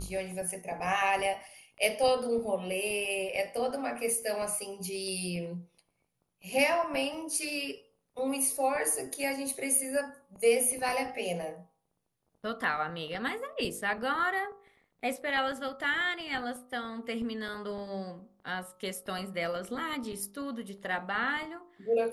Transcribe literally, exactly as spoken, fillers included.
de onde você trabalha. É todo um rolê, é toda uma questão assim de realmente um esforço que a gente precisa ver se vale a pena. Total, amiga. Mas é isso. Agora é esperar elas voltarem. Elas estão terminando as questões delas lá, de estudo, de trabalho.